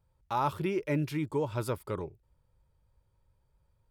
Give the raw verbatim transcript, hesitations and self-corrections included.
آخری انٹری کو حذف کرو